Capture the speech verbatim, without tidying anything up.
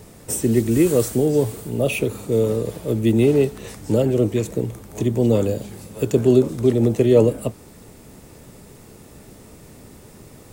Легли в основу наших э, обвинений на Нюрнбергском трибунале. Это были, были материалы